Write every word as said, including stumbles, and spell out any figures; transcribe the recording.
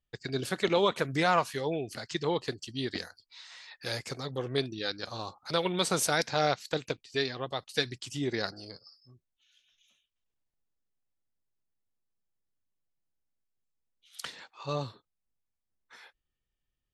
لكن اللي فاكر اللي هو كان بيعرف يعوم، فاكيد هو كان كبير يعني. آه، كان اكبر مني يعني. اه انا اقول مثلا ساعتها في ثالثه ابتدائي، رابعه ابتدائي بالكتير يعني. اه